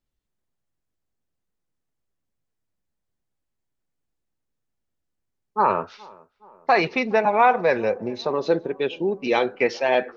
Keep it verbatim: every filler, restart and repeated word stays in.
Ah, sai, i film della Marvel mi sono sempre piaciuti, anche se